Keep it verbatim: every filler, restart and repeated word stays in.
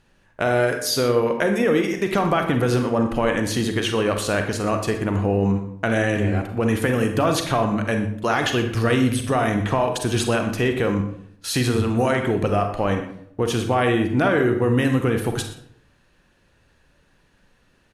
Uh, so, and you know, he, they come back and visit him at one point, and Caesar gets really upset because they're not taking him home. And then yeah. when he finally does come and actually bribes Brian Cox to just let him take him, Caesar doesn't want to go by that point, which is why now we're mainly going to focus